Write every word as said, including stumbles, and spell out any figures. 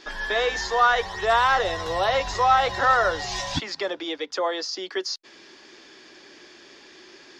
Face like that and legs like hers. She's gonna be a Victoria's Secret